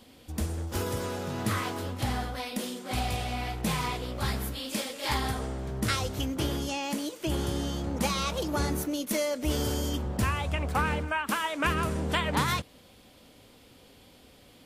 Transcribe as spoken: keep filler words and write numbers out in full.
Me to be. I can climb the high mountain. I